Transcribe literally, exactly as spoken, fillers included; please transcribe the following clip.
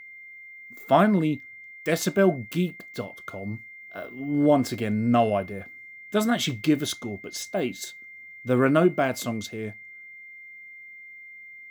Finally, Decibel Geek dot com, uh, once again, no idea. Doesn't actually give a score, but states, there are no bad songs here.